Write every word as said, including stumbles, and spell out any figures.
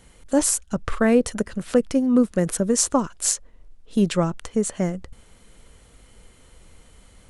Thus a prey to the conflicting movements of his thoughts, he dropped his head.